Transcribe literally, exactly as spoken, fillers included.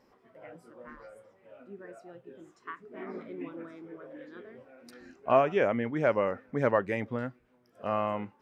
against the pass. Do you guys feel like you can attack them in one way more than another? Uh, yeah, I mean, we have our we have our game plan. Um,